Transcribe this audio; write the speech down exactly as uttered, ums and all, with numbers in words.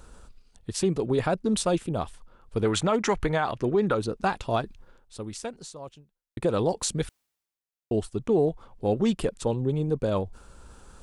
It seemed that we had them safe enough, for there was no dropping out of the windows at that height, so we sent the sergeant to get a locksmith to force the door while we kept on ringing the bell.